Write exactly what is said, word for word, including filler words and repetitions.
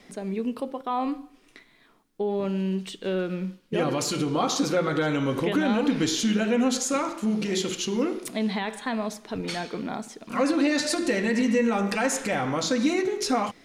in seinem Jugendgrupperaum. Und ähm, ja. ja, was du da machst, das werden wir gleich nochmal gucken. Genau. Du bist Schülerin, hast du gesagt. Wo gehst du auf die Schule? In Herxheim aufs Pamina-Gymnasium. Also gehst du zu denen, die den Landkreis Germerscher jeden Tag